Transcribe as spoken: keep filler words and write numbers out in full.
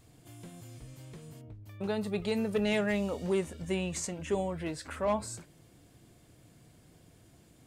I'm going to begin the veneering with the Saint George's cross.